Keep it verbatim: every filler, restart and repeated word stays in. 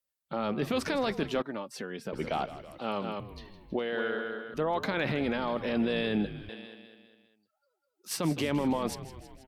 Um, it feels kind of like the Juggernaut series that we got, um, where they're all kind of hanging out, and then some Gamma monster